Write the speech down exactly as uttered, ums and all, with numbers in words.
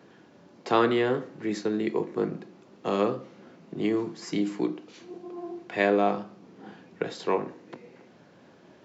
Tania recently opened A New Seafood Paella Restaurant